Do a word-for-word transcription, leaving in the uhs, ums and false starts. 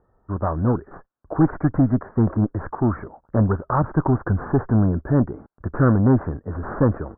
without notice. Quick strategic thinking is crucial, and with obstacles consistently impending, determination is essential